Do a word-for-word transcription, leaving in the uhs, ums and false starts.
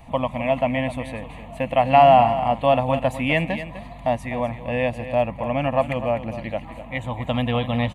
Por lo general también eso se, se traslada a todas las vueltas siguientes, así que bueno, la idea es estar por lo menos rápido para clasificar. Eso justamente voy con eso.